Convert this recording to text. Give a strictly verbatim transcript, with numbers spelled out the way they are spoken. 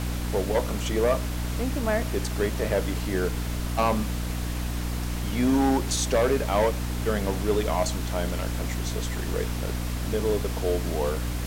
Well, welcome, Sheila. Thank you, Mark. It's great to have you here. Um, you started out during a really awesome time in our country's history, right in the middle of the Cold War.